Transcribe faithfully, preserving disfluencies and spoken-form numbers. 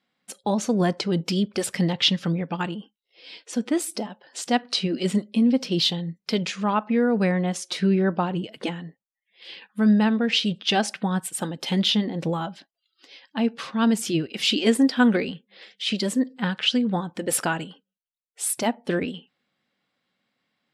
It's also led to a deep disconnection from your body. So this step, step two, is an invitation to drop your awareness to your body again. Remember, she just wants some attention and love. I promise you, if she isn't hungry, she doesn't actually want the biscotti. Step three.